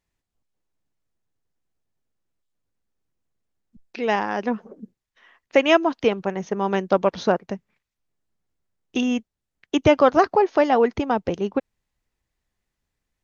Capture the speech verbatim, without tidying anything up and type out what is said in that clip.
Claro. Teníamos tiempo en ese momento, por suerte. ¿Y, y te acordás cuál fue la última película?